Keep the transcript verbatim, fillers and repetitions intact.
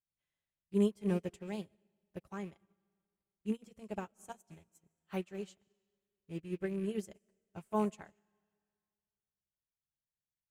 You need to know the terrain, the climate. You need to think about sustenance and hydration. Maybe you bring music, a phone charger.